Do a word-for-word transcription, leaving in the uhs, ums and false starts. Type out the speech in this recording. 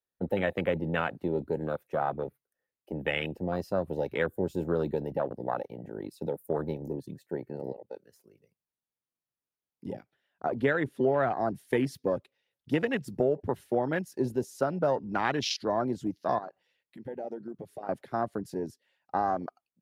one thing I think I did not do a good enough job of conveying to myself was like Air Force is really good and they dealt with a lot of injuries. So their four game losing streak is a little bit misleading. Yeah. Uh, Gary Flora on Facebook, given its bowl performance, is the Sun Belt not as strong as we thought compared to other group of five conferences? Um,